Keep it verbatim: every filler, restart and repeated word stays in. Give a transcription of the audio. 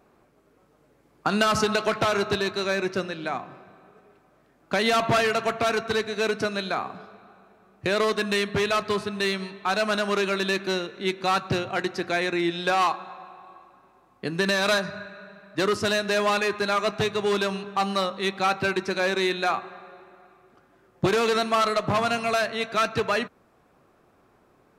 അന്നാസിന്റെ കൊട്ടാരത്തിലേക്ക് കയറി ചെന്നില്ല, കയ്യാപ്പായുടെ കൊട്ടാരത്തിലേക്ക് കയറി ചെന്നില്ല, ഹെറോദിന്റെയും പീലാത്തോസിന്റെയും അരമന മുറികളിലേക്ക് ഈ കാറ്റ് അടിച്ച് കയറിയില്ല. എന്തിനേറെ ജെറുസലേം ദേവാലയത്തിനകത്തേക്ക് പോലും അന്ന് ഈ കാറ്റടിച്ച് കയറിയില്ല. പുരോഹിതന്മാരുടെ ഭവനങ്ങളെ ഈ കാറ്റ്